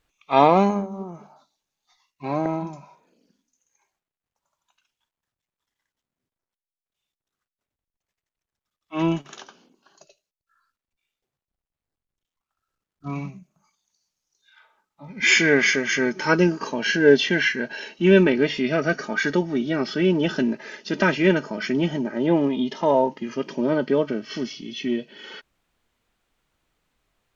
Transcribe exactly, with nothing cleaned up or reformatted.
啊啊嗯嗯。是是是，他那个考试确实，因为每个学校它考试都不一样，所以你很难，就大学院的考试，你很难用一套比如说同样的标准复习去